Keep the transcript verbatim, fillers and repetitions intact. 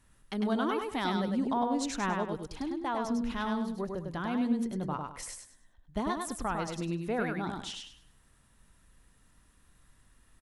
And when I found that you always traveled with ten thousand pounds worth of diamonds in a box, that surprised me very much.